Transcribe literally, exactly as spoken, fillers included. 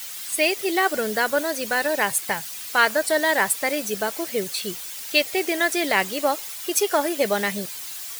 ସେ ଥିଲା ବୃନ୍ଦାବନ ଯିବାର ରାସ୍ତା। ପାଦଚଲା ରାସ୍ତାରେ ଯିବାକୁ ହେଉଛି। କେତେ ଦିନ ଯେ ଲାଗିବ କିଛି କହି ହେବ ନାହିଁ।